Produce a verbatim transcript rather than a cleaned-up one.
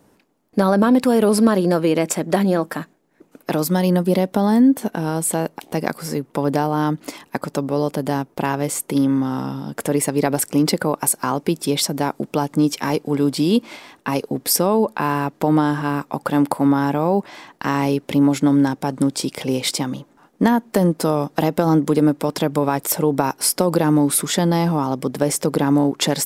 No ale máme tu aj rozmarínový recept. Danielka. Rozmarínový repelent sa, tak ako si povedala, ako to bolo teda práve s tým, ktorý sa vyrába z klinčekov a z Alpy, tiež sa dá uplatniť aj u ľudí, aj u psov a pomáha okrem komárov aj pri možnom napadnutí kliešťami. Na tento repelent budeme potrebovať zhruba sto gramov sušeného alebo dvesto gramov čerstvého